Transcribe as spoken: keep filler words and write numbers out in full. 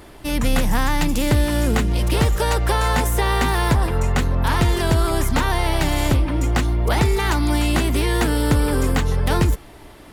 Behind you, nikikukosa I lose my way when I'm with you. Don't